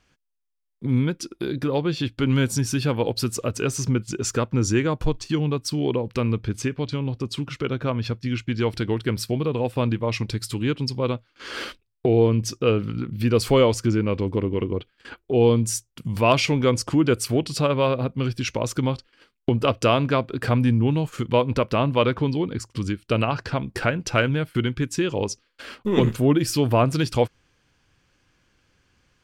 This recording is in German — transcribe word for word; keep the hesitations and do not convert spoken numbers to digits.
mit, glaube ich. Ich bin mir jetzt nicht sicher, ob es jetzt als erstes mit, es gab eine Sega-Portierung dazu oder ob dann eine P C-Portierung noch dazu später kam. Ich habe die gespielt, die auf der Gold Games zwei mit da drauf waren, die war schon texturiert und so weiter. Und äh, wie das vorher ausgesehen hat, oh Gott, oh Gott, oh Gott. Und war schon ganz cool. Der zweite Teil war, hat mir richtig Spaß gemacht. Und ab dann gab, kam die nur noch für, war, und ab dann war der Konsolen-exklusiv. Danach kam kein Teil mehr für den P C raus. Hm. Und obwohl ich so wahnsinnig drauf